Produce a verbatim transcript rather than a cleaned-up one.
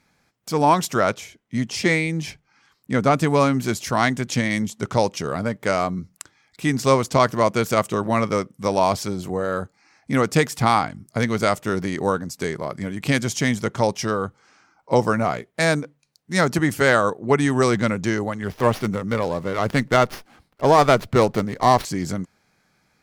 It's a long stretch. You change, you know, Donte Williams is trying to change the culture. I think um, Keaton Slovis talked about this after one of the, the losses where, you know, it takes time. I think it was after the Oregon State loss. You know, you can't just change the culture overnight. And, you know, to be fair, what are you really going to do when you're thrust into the middle of it? I think that's, a lot of that's built in the offseason.